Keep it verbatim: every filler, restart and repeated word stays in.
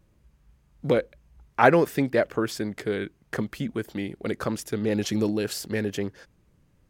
but I don't think that person could compete with me when it comes to managing the lifts, managing